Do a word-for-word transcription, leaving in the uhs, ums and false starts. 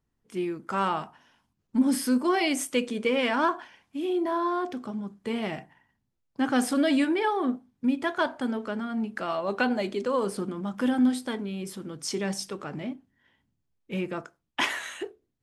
っていうか、もうすごい素敵で、あ、いいなとか思って、なんかその夢を見たかったのか何かわかんないけど、その枕の下にそのチラシとかね、映画